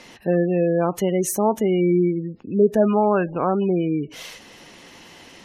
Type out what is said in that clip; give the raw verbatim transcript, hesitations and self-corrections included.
euh, intéressantes, et notamment euh, un de mes